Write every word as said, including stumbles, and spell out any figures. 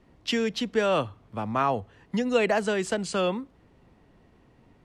Trừ Trippier và Mount, những người đã rời sân sớm.